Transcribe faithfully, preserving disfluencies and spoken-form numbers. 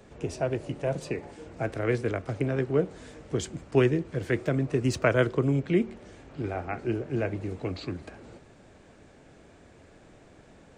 que sabe citarse a través de la página de web, pues puede perfectamente disparar con un clic la, la, la videoconsulta.